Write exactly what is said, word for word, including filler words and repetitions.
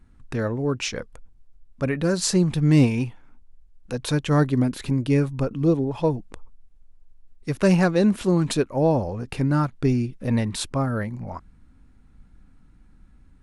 their lordship. But it does seem to me that such arguments can give but little hope. If they have influence at all, it cannot be an inspiring one.